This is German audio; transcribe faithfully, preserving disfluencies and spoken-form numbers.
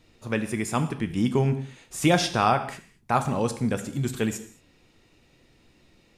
weil diese gesamte Bewegung sehr stark davon ausging, dass die Industrialisierung